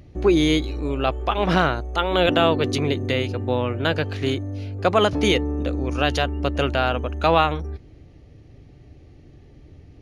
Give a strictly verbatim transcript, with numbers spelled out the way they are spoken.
pui ulapang ma tang na daw ka jinglit day ka bol na ka kli kapalatiet da urajat pateldar bat kawang